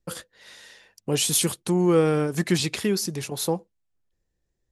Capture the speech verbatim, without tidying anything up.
Moi, je suis surtout, euh, vu que j'écris aussi des chansons,